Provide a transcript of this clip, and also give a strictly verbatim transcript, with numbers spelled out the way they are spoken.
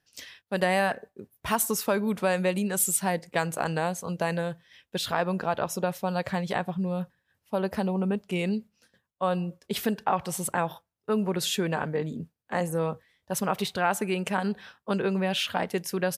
Von daher passt es voll gut, weil in Berlin ist es halt ganz anders und deine Beschreibung gerade auch so davon, da kann ich einfach nur volle Kanone mitgehen. Und ich finde auch, das ist auch irgendwo das Schöne an Berlin. Also, dass man auf die Straße gehen kann und irgendwer schreit dir zu, dass